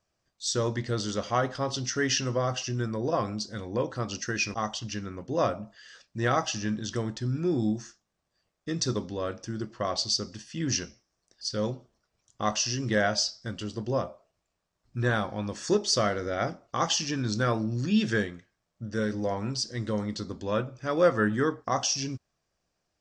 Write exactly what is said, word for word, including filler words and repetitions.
So because there's a high concentration of oxygen in the lungs and a low concentration of oxygen in the blood, the oxygen is going to move into the blood through the process of diffusion. So oxygen gas enters the blood. Now, on the flip side of that, oxygen is now leaving the lungs and going into the blood. However, your oxygen